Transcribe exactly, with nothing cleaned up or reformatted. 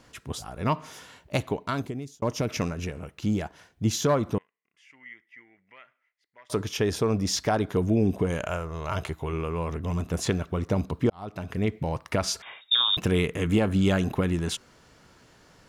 ci può stare, no? Ecco, anche nei social c'è una gerarchia. Di solito su YouTube, posto che ci sono discariche ovunque, eh, anche con la loro regolamentazione a qualità un po' più alta, anche nei podcast, mentre eh, via via in quelli del